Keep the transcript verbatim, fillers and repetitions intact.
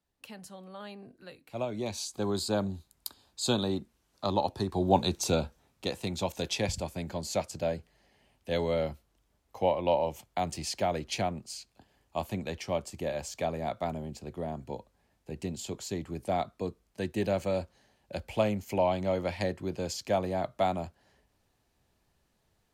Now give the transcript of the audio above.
Kent Online, Luke. Hello, yes. There was um, certainly a lot of people wanted to get things off their chest, I think, on Saturday. There were quite a lot of anti-Scally chants. I think they tried to get a Scally out banner into the ground, but they didn't succeed with that. But they did have a, a plane flying overhead with a Scally out banner.